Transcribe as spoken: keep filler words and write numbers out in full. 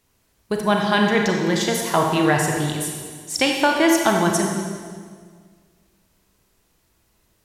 with one hundred delicious, healthy recipes. Stay focused on what's important.